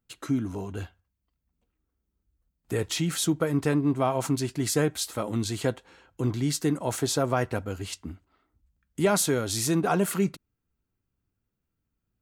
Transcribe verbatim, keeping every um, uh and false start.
kühl wurde. Der Chief Superintendent war offensichtlich selbst verunsichert und ließ den Officer weiter berichten. »Ja, Sir, Sie sind alle friedlich.«